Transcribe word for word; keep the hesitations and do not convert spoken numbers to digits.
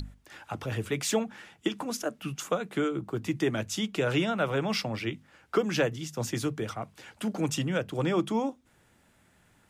Après réflexion, il constate toutefois que, côté thématique, rien n'a vraiment changé. Comme jadis dans ses opéras, tout continue à tourner autour